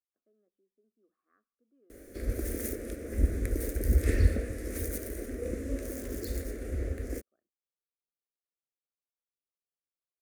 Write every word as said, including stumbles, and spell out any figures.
thing that you think you have to do.